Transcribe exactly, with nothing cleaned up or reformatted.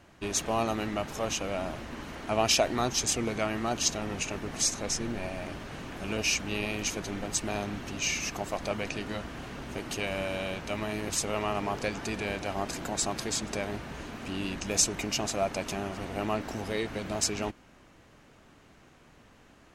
Et c'est pas la même approche avant chaque match. C'est sûr, le dernier match, j'étais un, j'étais un peu plus stressé, mais là, je suis bien, j'ai fait une bonne semaine, puis je suis confortable avec les gars. Fait que euh, demain, c'est vraiment la mentalité de, de rentrer concentré sur le terrain, puis de laisser aucune chance à l'attaquant, vraiment le couvrir, puis être dans ses jambes.